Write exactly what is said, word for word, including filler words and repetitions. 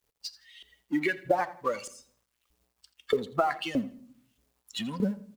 You get back breath. It comes back in. Do you know that?